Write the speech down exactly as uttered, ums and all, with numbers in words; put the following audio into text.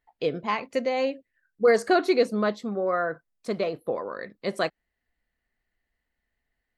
impact today. Whereas coaching is much more today forward. It's like,